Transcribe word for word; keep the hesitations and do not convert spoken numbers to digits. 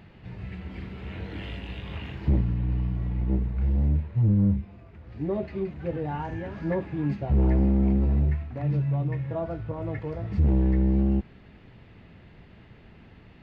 Non spingere l'aria, non finta. Bello il suono, trova il suono ancora.